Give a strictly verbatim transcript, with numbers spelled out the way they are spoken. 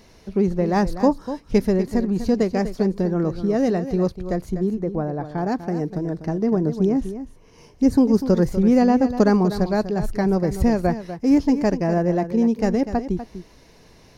Ruiz Velasco, jefe del Servicio de Gastroenterología del antiguo Hospital Civil de Guadalajara. Fray Antonio Alcalde, buenos días. Y es un gusto recibir a la doctora Montserrat Lascano Becerra. Ella es la encargada de la Clínica de Hepatitis.